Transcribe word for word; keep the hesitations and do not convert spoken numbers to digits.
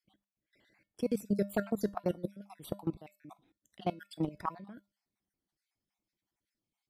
Che di singhiozzato si può averne uno nel suo complesso? Lei mangia nella calma?